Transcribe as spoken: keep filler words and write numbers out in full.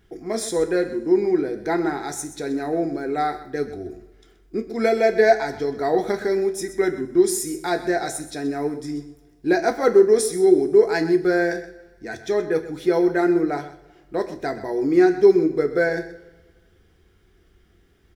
mesɔ ɖe ɖoɖonu le Ghana asitsanyawo me la ɖe go. Ŋkuléle ɖe adzɔgawo xexe ŋuti kple ɖoɖo si ade asitsanyawo dzi. Le eƒe ɖoɖo siwo wòɖo anyi be yeatsɔ ɖe kuxiawo ɖa nu la, Dɔkita Bawumia do ŋugbe be